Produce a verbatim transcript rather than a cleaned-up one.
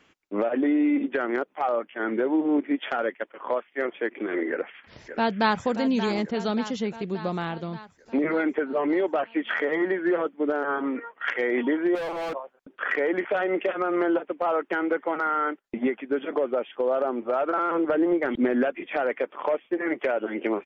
ولی جمعیت پراکنده بود، هیچ حرکت خاصی هم شکل نمیگرفت. بعد برخورد نیروی انتظامی چه شکلی بود با مردم؟ نیروی انتظامی و بسیج خیلی زیاد بودن، خیلی زیاد، خیلی سعی میکردن ملت رو پراکنده کنن. یکی دو جا گازاشکوور هم زدن، ولی میگم ملت هیچ حرکت خاصی نمیکردن که مثلا